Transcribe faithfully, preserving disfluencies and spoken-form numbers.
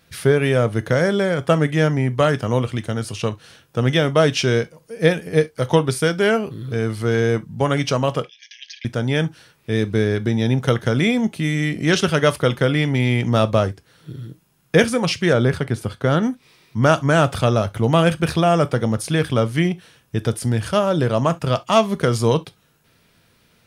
פריה וכאלה, אתה מגיע מבית, אני לא הולך להיכנס עכשיו, אתה מגיע מבית שהכל בסדר, ובוא נגיד שאמרת, להתעניין בעניינים כלכליים, כי יש לך גב כלכלי מהבית. איך זה משפיע עליך כשחקן מההתחלה? כלומר, איך בכלל אתה גם מצליח להביא את עצמך לרמת רעב כזאת,